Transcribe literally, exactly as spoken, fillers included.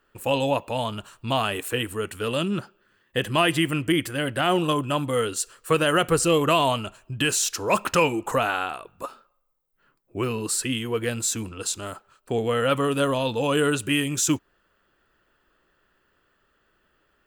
follow up on My Favorite Villain. It might even beat their download numbers for their episode on Destructo Crab. We'll see you again soon, listener, for wherever there are lawyers being sued.